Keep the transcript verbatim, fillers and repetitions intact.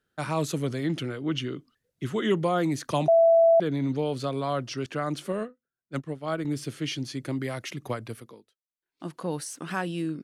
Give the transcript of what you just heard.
a house over the internet, would you? If what you're buying is complex and involves a large risk transfer, then providing this efficiency can be actually quite difficult. Of course, how you